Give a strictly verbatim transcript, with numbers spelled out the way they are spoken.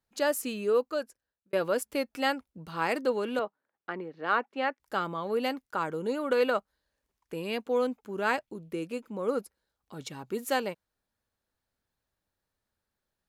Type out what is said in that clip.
च्या सी ई ओ कच वेवस्थेंतल्यान भायर दवरलो आनी रातयांत कामावयल्यान काडूनय उडयलो तें पळोवन पुराय उद्देगीक मळूच अजापीत जालें.